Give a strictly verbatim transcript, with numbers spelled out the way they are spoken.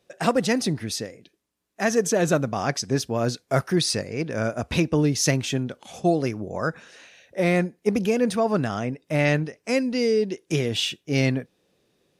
Albert Jensen Crusade. As it says on the box, this was a crusade, a, a papally sanctioned holy war. And it began in twelve oh nine and ended-ish in